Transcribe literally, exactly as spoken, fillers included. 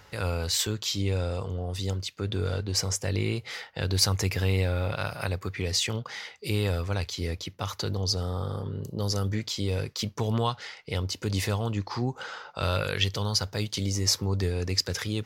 euh, ceux qui euh, ont envie un petit peu de, de s'installer, euh, de s'intégrer euh, à, à la population et euh, voilà qui, qui partent dans un, dans un but qui, qui pour moi est un petit peu différent. Du coup, euh, j'ai tendance à pas utiliser ce mot de, d'expatrié